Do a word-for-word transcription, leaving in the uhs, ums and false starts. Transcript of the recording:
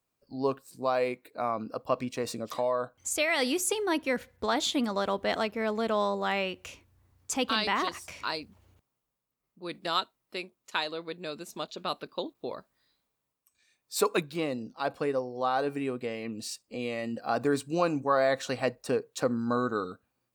looked like um, a puppy chasing a car. Sarah, you seem like you're blushing a little bit, like you're a little, like, taken I back. Just, I would not think Tyler would know this much about the Cold War. So again, I played a lot of video games, and uh, there's one where I actually had to, to murder